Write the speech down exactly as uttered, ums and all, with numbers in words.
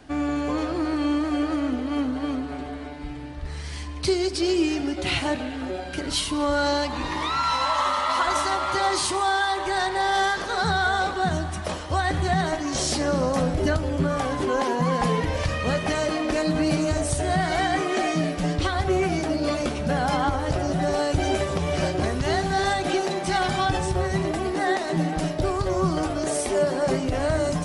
تجي متحرك أشواقي حسبت أشواقنا غابت ودار الشوق دوما فات ودار قلبي يسالي حنين لك بعد غالي أنا ما كنت أحس من قلوب السيئات